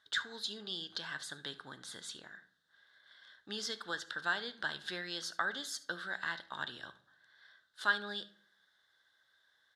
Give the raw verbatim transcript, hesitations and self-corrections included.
tools you need to have some big wins this year. Music was provided by various artists over at Audio. Finally,